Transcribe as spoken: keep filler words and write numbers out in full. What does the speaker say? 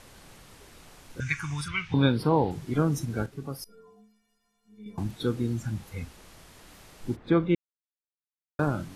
근데 그 모습을 보면서 이런 생각 해봤어요. 영적인 상태, 육적인